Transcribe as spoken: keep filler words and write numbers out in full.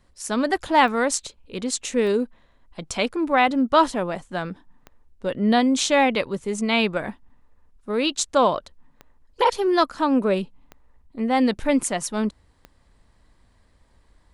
Some of the cleverest, it is true, had taken bread and butter with them, but none shared it with his neighbour, for each thought, "Let him look hungry, and then the princess won't